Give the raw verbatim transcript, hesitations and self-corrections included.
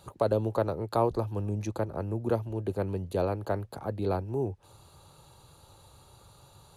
kepadamu karena engkau telah menunjukkan anugerah-Mu dengan menjalankan keadilan-Mu.